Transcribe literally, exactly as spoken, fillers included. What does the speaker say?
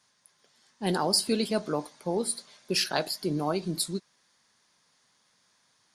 Ein ausführlicher Blogpost beschreibt die neu hinzugefügten